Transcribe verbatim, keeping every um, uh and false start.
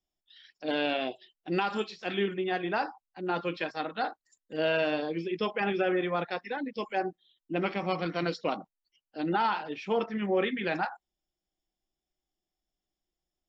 እናቶች ይጸልዩልኛል ይላል እናቶች ያሳርዳል ኢትዮጵያን እግዚአብሔር ይባርካት ይላል ኢትዮጵያን ለመከፋፈል ተነስቷል እና ሾርት ሚሞሪም ይለናል